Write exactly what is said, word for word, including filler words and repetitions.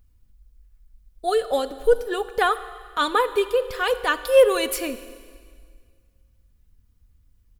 ওই অদ্ভুত লোকটা আমার দিকে ঠায় তাকিয়ে রয়েছে।